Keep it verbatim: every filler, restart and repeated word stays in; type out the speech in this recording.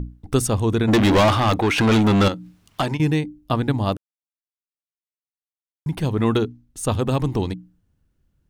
മൂത്ത സഹോദരന്റെ വിവാഹ ആഘോഷങ്ങളിൽ നിന്ന് അനിയനെ അവന്റെ മാതാ എനിക്ക് അവനോട് സഹതാപം തോന്നി.